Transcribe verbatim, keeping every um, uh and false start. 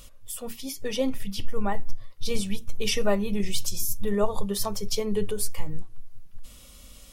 Son fils Eugène fut diplomate, jésuite et chevalier de justice de l'ordre de Saint-Étienne de Toscane.